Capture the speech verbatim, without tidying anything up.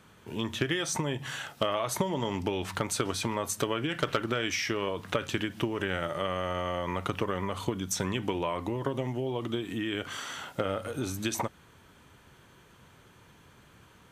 интересный. Основан он был в конце восемнадцатого века. Тогда еще та территория, на которой он находится, не была городом Вологды. И здесь